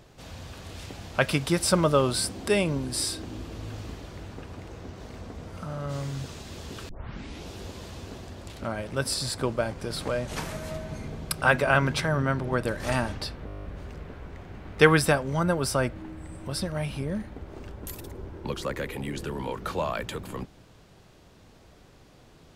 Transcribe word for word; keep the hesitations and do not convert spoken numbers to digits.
I could get some of those things. Um, Alright, let's just go back this way. I, I'm going to try and remember where they're at. There was that one that was like... Wasn't it right here? Looks like I can use the remote claw I took from...